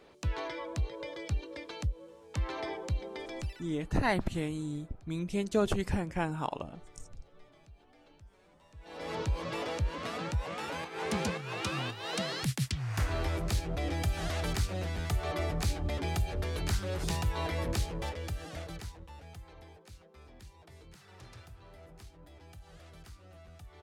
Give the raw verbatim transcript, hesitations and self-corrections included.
也太便宜，明天就去看看好了。